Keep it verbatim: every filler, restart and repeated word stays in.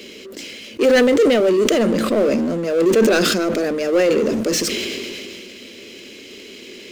Y realmente mi abuelita era muy joven, ¿no? Mi abuelita trabajaba para mi abuelo y después